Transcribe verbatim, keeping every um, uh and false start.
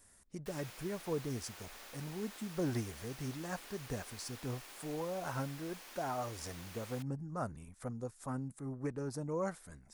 He died three or four days ago, and would you believe it, he left a deficit of four hundred thousand government money from the Fund for Widows and Orphans.